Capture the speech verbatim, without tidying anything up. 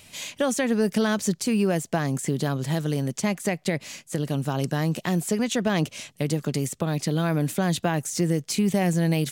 It all started with the collapse of two U S banks who dabbled heavily in the tech sector, Silicon Valley Bank and Signature Bank. Their difficulties sparked alarm and flashbacks to the two thousand eight